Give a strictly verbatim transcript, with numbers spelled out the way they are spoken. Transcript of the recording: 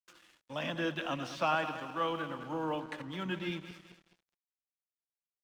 landed on the side of the road in a rural community.